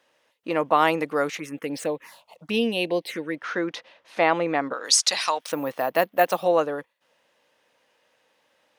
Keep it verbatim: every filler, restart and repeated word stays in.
you know, buying the groceries and things. So being able to recruit family members to help them with that, that that's a whole other